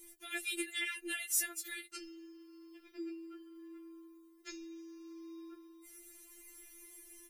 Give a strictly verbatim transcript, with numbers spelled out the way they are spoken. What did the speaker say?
Walking in there at night sounds great.